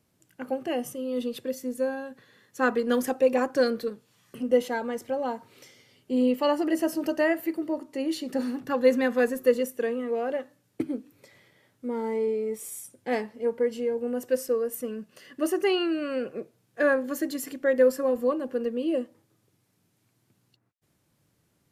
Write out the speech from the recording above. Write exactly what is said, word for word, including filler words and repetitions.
acontecem e a gente precisa, sabe, não se apegar tanto, deixar mais pra lá. E falar sobre esse assunto até fica um pouco triste, então talvez minha voz esteja estranha agora. Mas, é, eu perdi algumas pessoas, sim. Você tem... Uh, você disse que perdeu o seu avô na pandemia?